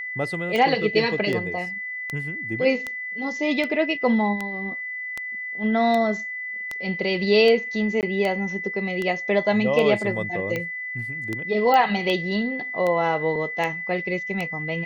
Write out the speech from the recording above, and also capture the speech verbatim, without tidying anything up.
Más o menos, Era lo que ¿cuánto te iba a tiempo preguntar. tienes? Ujú, dime. Pues, no sé, yo creo que como unos entre diez, quince días, no sé tú qué me digas, pero también No, quería es un montón. preguntarte, Ujú, dime. ¿llego a Medellín o a Bogotá? ¿Cuál crees que me convenga?